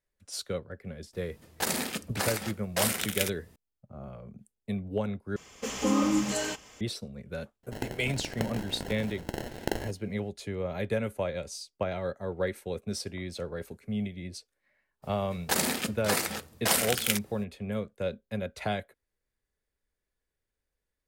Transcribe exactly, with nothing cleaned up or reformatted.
Scout Recognized Day, because we've been lumped together um, in one group recently, that the mainstream understanding has been able to uh, identify us by our, our rightful ethnicities, our rightful communities. Um, that it's also important to note that an attack